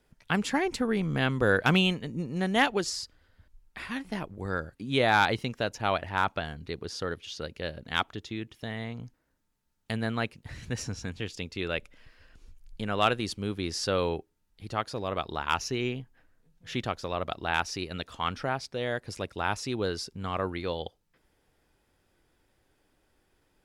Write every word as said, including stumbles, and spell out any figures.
I'm trying to remember. I mean, Nanette was... How did that work? Yeah, I think that's how it happened. It was sort of just like an aptitude thing. And then, like, this is interesting, too. Like, in a lot of these movies, so he talks a lot about Lassie. She talks a lot about Lassie and the contrast there. Because, like, Lassie was not a real...